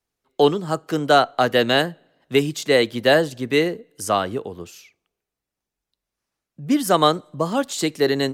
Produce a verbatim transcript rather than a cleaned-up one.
onun hakkında ademe ve hiçliğe gider gibi zayi olur. Bir zaman bahar çiçeklerinin